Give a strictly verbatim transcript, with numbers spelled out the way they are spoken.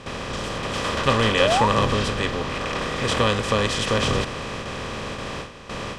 Not really, I just want to harpoon some people. This guy in the face especially.